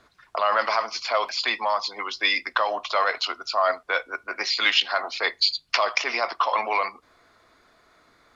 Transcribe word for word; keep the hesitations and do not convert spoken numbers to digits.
And I remember having to tell Steve Martin, who was the, the gold director at the time, that, that, that this solution hadn't fixed. So I clearly had the cotton wool on.